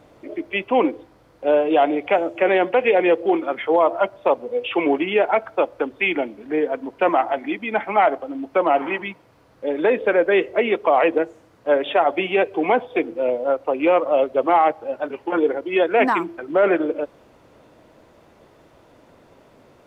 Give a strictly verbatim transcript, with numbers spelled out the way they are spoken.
في تونس يعني كان ينبغي أن يكون الحوار أكثر شمولية، أكثر تمثيلا للمجتمع الليبي. نحن نعرف أن المجتمع الليبي ليس لديه أي قاعدة شعبية تمثل تيار جماعة الإخوان الإرهابية، لكن نعم. المال